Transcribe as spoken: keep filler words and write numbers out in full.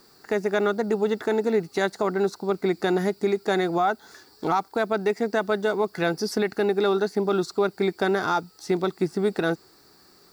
कैसे करना होता है, डिपॉजिट करने के लिए रिचार्ज का बटन उसके ऊपर क्लिक करना है। क्लिक करने के बाद आपको यहाँ पर देख सकते हैं, यहाँ पर जो वो करेंसी सेलेक्ट करने के लिए बोलता है सिंपल उसके ऊपर क्लिक करना है। आप सिंपल किसी भी करेंसी